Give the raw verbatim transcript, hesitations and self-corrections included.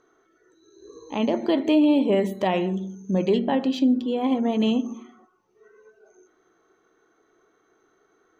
And अब करते हैं हेयर स्टाइल। मिडिल पार्टीशन किया है मैंने।